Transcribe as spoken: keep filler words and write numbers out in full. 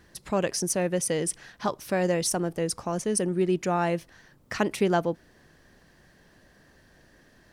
products and services help further some of those causes and really drive country level.